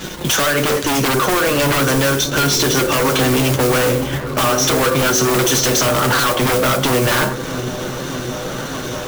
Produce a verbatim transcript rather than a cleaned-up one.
you try to get the, the recording and or the notes posted to the public in a meaningful way. Uh, still working on some logistics on, on how to go about doing that.